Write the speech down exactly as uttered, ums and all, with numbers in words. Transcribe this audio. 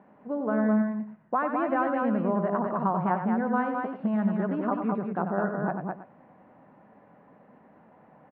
We'll learn why reevaluating the role that alcohol has in your life can really help you discover what